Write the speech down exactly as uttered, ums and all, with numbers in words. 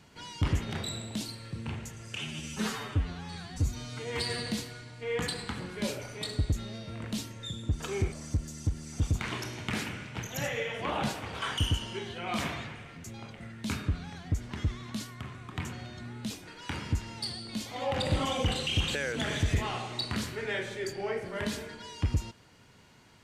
Cheers. Win that shit, boys, right?